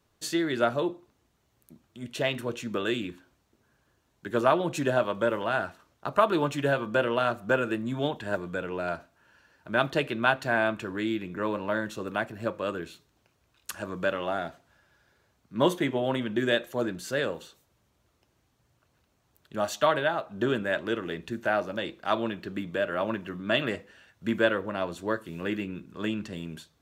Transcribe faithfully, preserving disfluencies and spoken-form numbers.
series, I hope you change what you believe, because I want you to have a better life. I probably want you to have a better life better than you want to have a better life. I mean, I'm taking my time to read and grow and learn so that I can help others have a better life. Most people won't even do that for themselves. You know, I started out doing that literally in two thousand eight. I wanted to be better. I wanted to mainly be better when I was working, leading lean teams.